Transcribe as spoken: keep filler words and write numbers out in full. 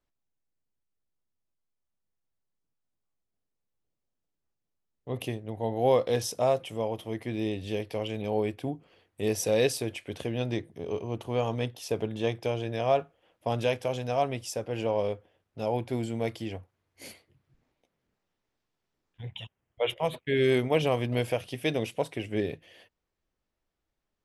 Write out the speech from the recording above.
Ok, donc en gros, S A, tu vas retrouver que des directeurs généraux et tout. Et S A S, tu peux très bien dé- euh, retrouver un mec qui s'appelle directeur général. Enfin, un directeur général, mais qui s'appelle genre euh, Naruto Uzumaki, genre. Ok. Bah, je pense que moi, j'ai envie de me faire kiffer, donc je pense que je vais,